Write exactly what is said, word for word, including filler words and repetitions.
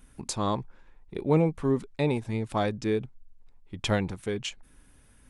Tom, it wouldn't prove anything if I did. He turned to Fidge.